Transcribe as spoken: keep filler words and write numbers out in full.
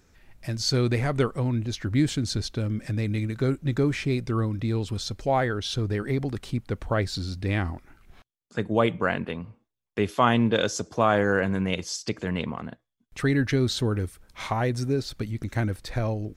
And so they have their own distribution system, and they nego- negotiate their own deals with suppliers, so they're able to keep the prices down. It's like white branding. They find a supplier and then they stick their name on it. Trader Joe's sort of hides this, but you can kind of tell